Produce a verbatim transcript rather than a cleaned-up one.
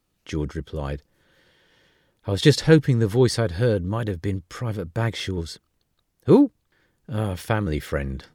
George replied. "I was just hoping the voice I'd heard might have been Private Bagshaw's." "Who?" "A family friend.